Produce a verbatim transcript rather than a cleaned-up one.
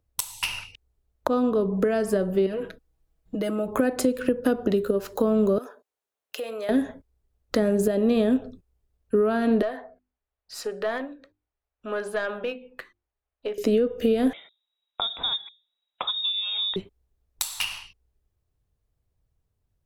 Congo-Brazzaville, Democratic Republic of Congo, Kenya, Tanzania, Rwanda, Sudan, Mozambique, Ethiopia,